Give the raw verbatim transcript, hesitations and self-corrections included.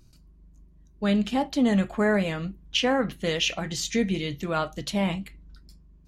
When kept in an aquarium, cherubfish are distributed throughout the tank.